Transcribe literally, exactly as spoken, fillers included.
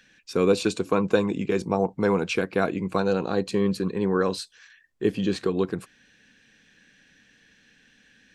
So that's just a fun thing that you guys might, may want to check out. You can find that on iTunes and anywhere else if you just go looking for